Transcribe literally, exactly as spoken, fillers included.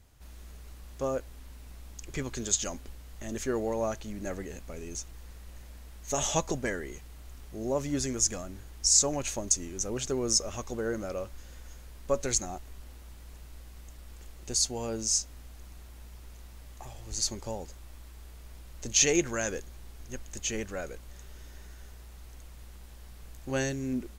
But people can just jump, and if you're a warlock, you never get hit by these. The Huckleberry. Love using this gun. So much fun to use. I wish there was a Huckleberry meta, but there's not. This was... Oh, what was this one called? The Jade Rabbit. Yep, the Jade Rabbit. When